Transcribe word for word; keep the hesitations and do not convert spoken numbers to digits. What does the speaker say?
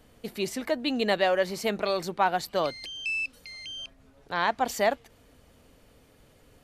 Difícil que et vinguin a veure si sempre els ho pagues tot. Ah, per cert,